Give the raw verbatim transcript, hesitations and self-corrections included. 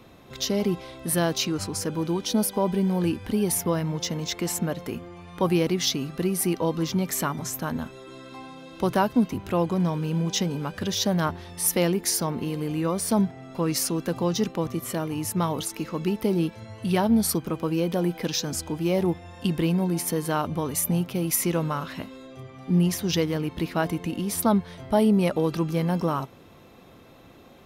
kćeri za čiju su se budućnost pobrinuli prije svoje mučeničke smrti, povjerivši ih brizi obližnjeg samostana. Potaknuti progonom i mučenjima kršćana s Feliksom i Liliosom, koji su također poticali iz maorskih obitelji, javno su propovijedali kršćansku vjeru i brinuli se za bolesnike i siromahe. Nisu željeli prihvatiti islam, pa im je odrubljena glava.